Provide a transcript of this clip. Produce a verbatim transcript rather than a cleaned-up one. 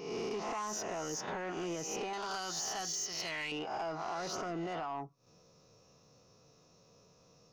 Dufasco is currently a standalone subsidiary of ArcelorMittal.